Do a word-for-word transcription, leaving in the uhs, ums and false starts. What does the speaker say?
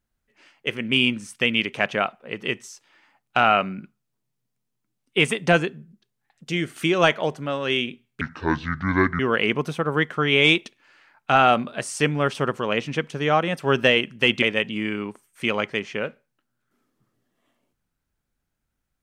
if it means they need to catch up. It, it's, um, is it, does it, do you feel like ultimately because you do that, you were able to sort of recreate um, a similar sort of relationship to the audience where they, they do that you feel like they should?